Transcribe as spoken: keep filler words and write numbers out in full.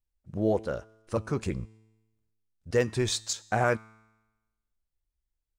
water for cooking. Dentists add